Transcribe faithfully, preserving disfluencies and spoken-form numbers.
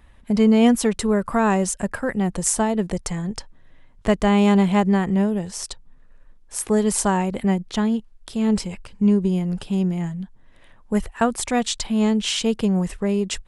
and in answer to her cries, a curtain at the side of the tent that Diana had not noticed slid aside, and a gigantic Nubian came in, with outstretched hand shaking with rage,